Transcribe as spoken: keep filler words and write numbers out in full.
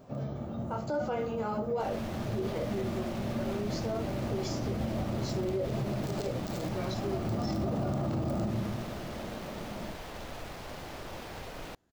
After finding out what he had been doing, the minister was persuaded to get the grassroots.